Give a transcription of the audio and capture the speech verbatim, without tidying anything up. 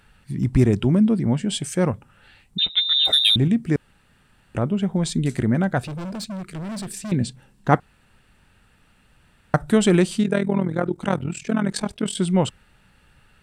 Υπηρετούμε το δημόσιο συμφέρον. Λίγοι πληράτος έχουμε συγκεκριμένα καθήκοντα, συγκεκριμένες ευθύνες. Κάποιος ελέγχει τα οικονομικά του κράτους και είναι ανεξάρτητος θεσμός.